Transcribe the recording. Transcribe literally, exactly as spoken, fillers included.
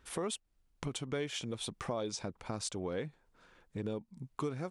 First perturbation of surprise had passed away. In a good